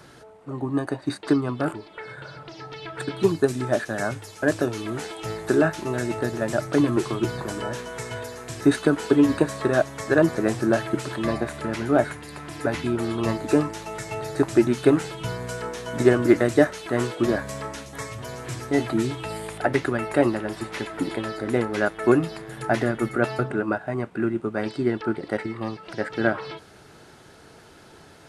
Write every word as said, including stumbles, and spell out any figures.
menggunakan sistem yang baru. Seperti yang kita lihat sekarang, pada tahun ini, setelah negara kita dilanda pandemik covid sembilan belas, sistem pendidikan secara dalam talian telah diperkenalkan secara meluas bagi menggantikan sistem pendidikan di dalam bilik darjah dan kuliah. Jadi, ada kebaikan dalam sistem pendidikan dalam talian walaupun ada beberapa kelemahan yang perlu diperbaiki dan perlu diatasi dengan keras-keras.